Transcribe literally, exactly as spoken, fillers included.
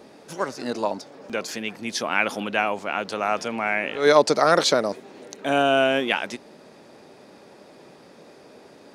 Wordt het in het land? Dat vind ik niet zo aardig om me daarover uit te laten, maar... Wil je altijd aardig zijn dan? Uh, ja, dit...